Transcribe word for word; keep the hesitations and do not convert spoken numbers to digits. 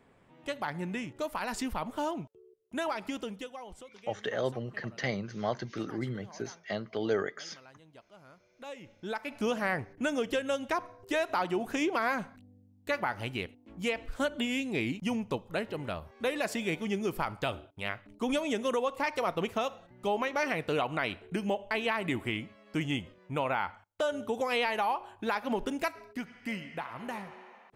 Các bạn nhìn đi, có phải là siêu phẩm không? Nếu bạn chưa từng chơi qua một số tựa game of the album contains multiple remixes and the lyrics. Đây là cái cửa hàng nơi người chơi nâng cấp chế tạo vũ khí mà. Các bạn hãy dẹp Dẹp hết đi ý nghĩ dung tục đấy trong đời. Đấy là suy nghĩ của những người phàm trần nha. Cũng giống như những con robot khác trong Atomic Heart, cỗ máy bán hàng tự động này được một a i điều khiển. Tuy nhiên, Nora, tên của con a i đó lại có một tính cách cực kỳ đảm đang.